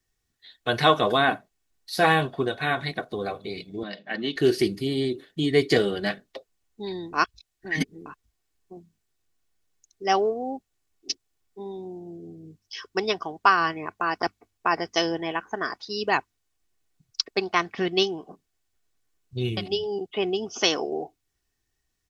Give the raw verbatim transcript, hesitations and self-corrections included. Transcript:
มันเท่ากับว่า สร้างคุณภาพให้กับตัวเราเองด้วย อันนี้คือสิ่งที่พี่ได้เจอนะ อืม ปะ อืม อืม แล้ว อืม เหมือนอย่างของปาเนี่ย ปาจะ ปาจะเจอในลักษณะที่แบบ เป็นการเทรนนิง อืเทรนนิง ม เทรนนิงเซลล์